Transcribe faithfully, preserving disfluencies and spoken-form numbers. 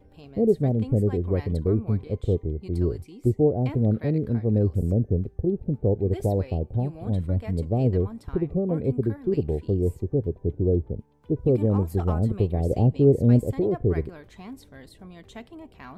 payments for things like rent or mortgage, utilities, Before acting on any information mentioned, please consult with a qualified tax or investment advisor to determine if it is suitable for your specific situation. This program is designed to provide accurate and authoritative. You can also automate your payments by setting up regular transfers from your checking account